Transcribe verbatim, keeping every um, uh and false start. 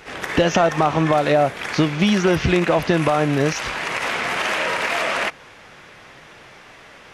deshalb machen, weil er so wieselflink auf den Beinen ist.